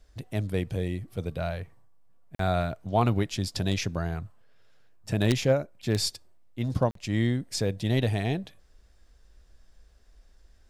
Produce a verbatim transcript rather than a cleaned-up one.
M V P for the day, uh, one of which is Tanisha Brown. Tanisha just impromptu said, do you need a hand?